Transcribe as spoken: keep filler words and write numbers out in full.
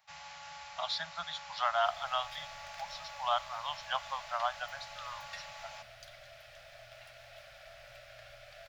El centre disposarà en el dit curs escolar de dos llocs de treball de mestre de docent.